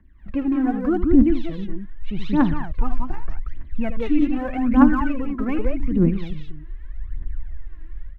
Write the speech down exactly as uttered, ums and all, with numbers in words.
Given her a good position, she showed prospects. He had treated her invaluably with great consideration.